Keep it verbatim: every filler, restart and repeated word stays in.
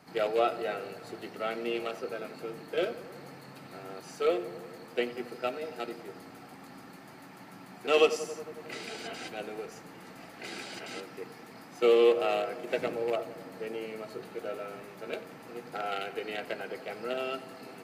Biawak yang sudi berani masuk dalam show kita. Uh, so, thank you for coming. How do you feel? Nervous? Not nervous. Okay. So, uh, kita akan bawa Danny masuk ke dalam sana. Uh, Danny akan ada kamera.